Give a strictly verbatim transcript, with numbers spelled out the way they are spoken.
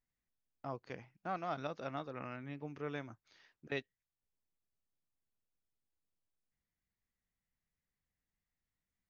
Ah, ok. No, no, anótalo, anótalo, no hay ningún problema. De,